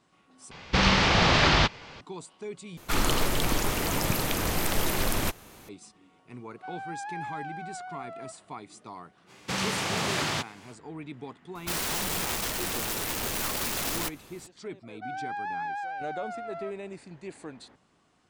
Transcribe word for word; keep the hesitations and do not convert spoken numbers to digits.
Cost thirty. And what it offers can hardly be described as five star. This man has already bought planes and worried his trip may be jeopardized. And I don't think they're doing anything different.